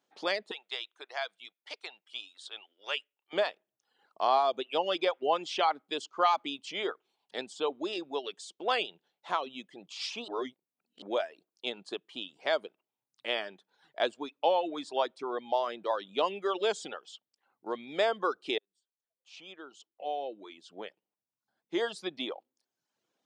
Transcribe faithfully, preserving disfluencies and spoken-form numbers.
Planting date could have you picking peas in late May. Uh, but you only get one shot at this crop each year. And so we will explain how you can cheat your way into pea heaven. And as we always like to remind our younger listeners, remember, kids, cheaters always win. Here's the deal.